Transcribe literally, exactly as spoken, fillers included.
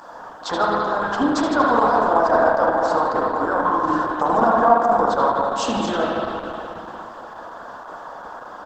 제가 총체적으로 활동하지 않았다고 볼 수밖에 없고요. 너무나 뼈아픈 거죠. 심지어